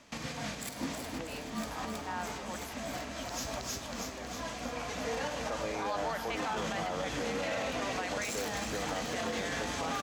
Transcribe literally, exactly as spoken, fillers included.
All abort takeoff by the secretary, vibration, and failure.